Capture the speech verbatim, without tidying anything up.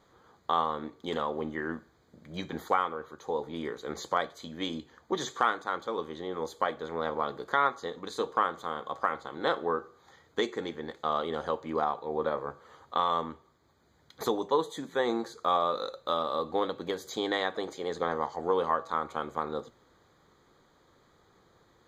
Um, you know, when you're, you've been floundering for twelve years, and Spike T V, which is primetime television, even though Spike doesn't really have a lot of good content, but it's still primetime, a primetime network, they couldn't even, uh, you know, help you out or whatever. Um, so with those two things, uh, uh, going up against T N A, I think T N A is going to have a really hard time trying to find another